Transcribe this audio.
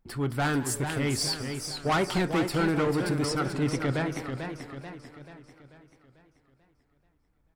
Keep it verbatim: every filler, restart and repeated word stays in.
to advance the case. Why can't they turn it over to the Santé de Quebec?